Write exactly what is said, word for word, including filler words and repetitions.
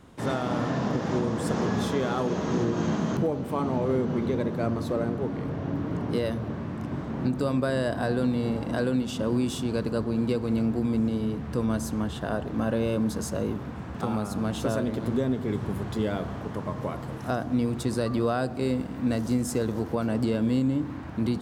za kukusababishia au kuwa mfano wa wewe kuingia katika masuala ya ngumi? Yeah. Mtu ambaye alioni alionishawishi katika kuingia kwenye ngumi ni Thomas Mashari, marehemu sasa hivi. Thomas ah, Mashari. Sasa ni kitu gani kilikuvutia kutoka kwake? Ah, ni uchezaji wake na jinsi alivyokuwa anajiamini ndicho